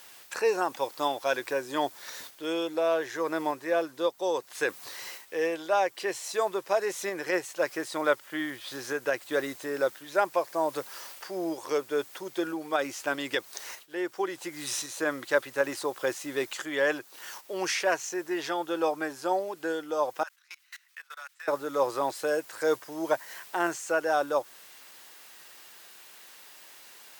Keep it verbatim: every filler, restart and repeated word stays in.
très important à l'occasion de la journée mondiale de Quds. Et la question de Palestine reste la question la plus d'actualité, la plus importante pour de toute l'Oumma islamique. Les politiques du système capitaliste oppressif et cruel ont chassé des gens de leur maison, de leur patrie et de la terre de leurs ancêtres pour installer à leur